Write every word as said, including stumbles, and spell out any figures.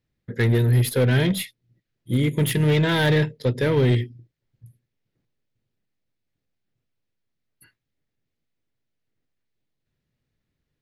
Aprendi no restaurante e continuei na área, tô até hoje.